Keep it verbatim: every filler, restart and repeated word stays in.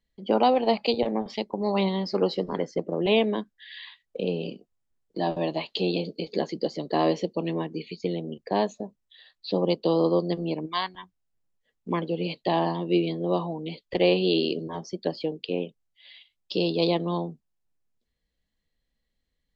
Yo la verdad es que yo no sé cómo vayan a solucionar ese problema. Eh, la verdad es que es, es- la situación cada vez se pone más difícil en mi casa, sobre todo donde mi hermana Marjorie está viviendo bajo un estrés y una situación que, que ella ya no,